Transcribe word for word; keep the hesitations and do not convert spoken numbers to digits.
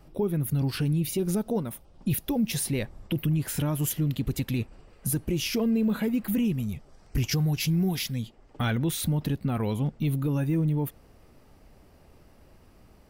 Ковен в нарушении всех законов, и в том числе, тут у них сразу слюнки потекли, запрещенный маховик времени, причем очень мощный. Альбус смотрит на Розу, и в голове у него...